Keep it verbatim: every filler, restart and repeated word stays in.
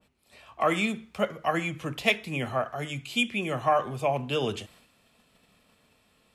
Are you, are you protecting your heart? Are you keeping your heart with all diligence?